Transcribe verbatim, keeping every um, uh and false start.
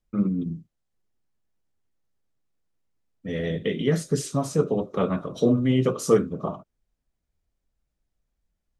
うん。えーえ、安く済ませようと思ったら、なんかコンビニとかそういうのとか、